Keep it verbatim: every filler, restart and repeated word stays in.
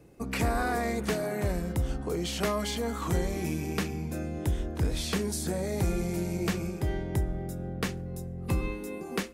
开的人会少些回忆的心碎。